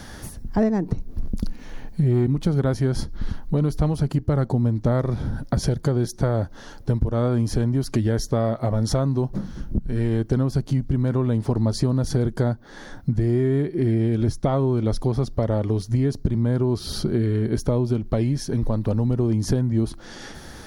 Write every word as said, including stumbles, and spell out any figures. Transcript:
Adelante. Eh, muchas gracias. Bueno, estamos aquí para comentar acerca de esta temporada de incendios que ya está avanzando. Eh, tenemos aquí primero la información acerca de eh, el estado de las cosas para los diez primeros eh, estados del país en cuanto a número de incendios.